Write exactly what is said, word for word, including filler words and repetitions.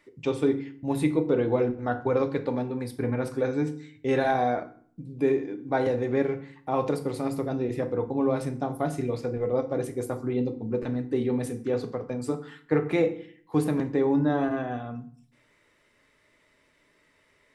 Yo soy músico, pero igual me acuerdo que tomando mis primeras clases era de, vaya, de ver a otras personas tocando y decía, pero ¿cómo lo hacen tan fácil? O sea, de verdad parece que está fluyendo completamente y yo me sentía súper tenso. Creo que justamente una